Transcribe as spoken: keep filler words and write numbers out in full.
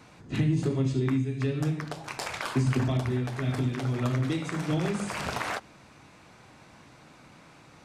Thank you so much, ladies and gentlemen. This is the part where you clap a little more louder. Make some noise.